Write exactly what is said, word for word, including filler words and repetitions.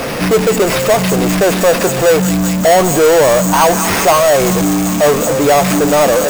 If the construction is supposed to take place on or outside of the ostinato,